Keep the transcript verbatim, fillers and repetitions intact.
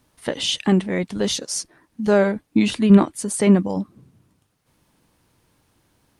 fish and very delicious, though usually not sustainable.